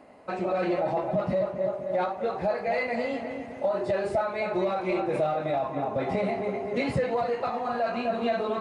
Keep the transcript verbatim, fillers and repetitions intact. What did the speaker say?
ये मोहब्बत है कि आप लोग घर गए नहीं और जलसा में दुआ के इंतजार में आप लोग बैठे हैं। दिल से दुआ देता हूँ अल्लाह दीन दुनिया दोनों